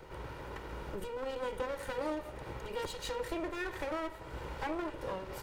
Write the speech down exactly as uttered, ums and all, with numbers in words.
דימוי לדרך חלוף, בגלל שכשהולכים בדרך חלוף אין מה לטעות.